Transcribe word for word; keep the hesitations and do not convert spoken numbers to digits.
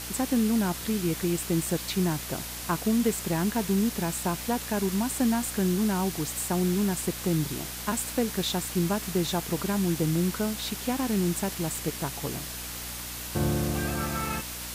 în luna aprilie că este însărcinată. Acum despre Anca Dumitra s-a aflat că ar urma să nască în luna august sau în luna septembrie, astfel că și-a schimbat deja programul de muncă și chiar a renunțat la spectacole.